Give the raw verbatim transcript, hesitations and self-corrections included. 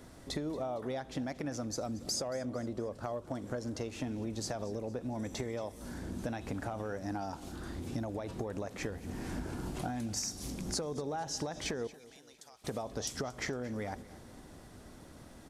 Two uh, reaction mechanisms. I'm sorry I'm going to do a PowerPoint presentation. We just have a little bit more material than I can cover in a, in a whiteboard lecture. And so the last lecture mainly talked about the structure and reaction.